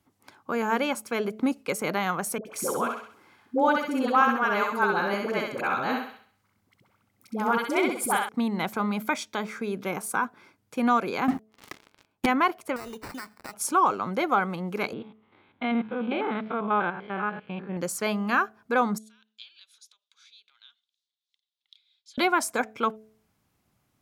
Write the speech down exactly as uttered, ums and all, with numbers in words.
Och jag har rest väldigt mycket sedan jag var sex år. Både till varmare och kallare breddgrader. Jag har ett väldigt starkt minne från min första skidresa till Norge. Jag märkte väldigt snabbt att slalom, det var min grej. En problem var att jag varken kunde svänga, bromsa eller få stopp på skidorna. Så det var störtlopp